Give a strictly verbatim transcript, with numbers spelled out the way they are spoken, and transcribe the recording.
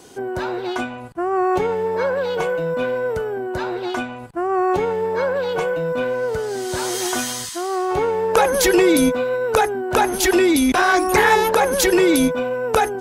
What you need? What what you need? I got what you need.